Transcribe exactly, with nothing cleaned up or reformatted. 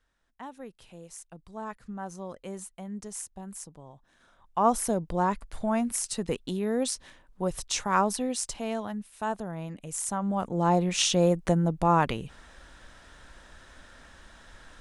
every case, a black muzzle is indispensable. Also, black points to the ears, with trousers, tail, and feathering a somewhat lighter shade than the body.